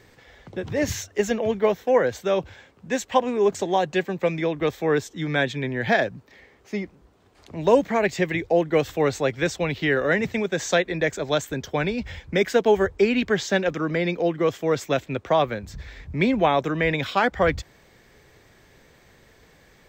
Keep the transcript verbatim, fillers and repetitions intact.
that this is an old growth forest, though this probably looks a lot different from the old growth forest you imagine in your head. See, low productivity old growth forests like this one here, or anything with a site index of less than twenty, makes up over eighty percent of the remaining old growth forests left in the province. Meanwhile, the remaining high productivity